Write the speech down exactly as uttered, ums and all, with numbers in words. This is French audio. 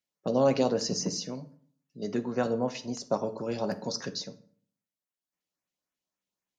Pendant la guerre de Sécession, les deux gouvernements finissent par recourir à la conscription.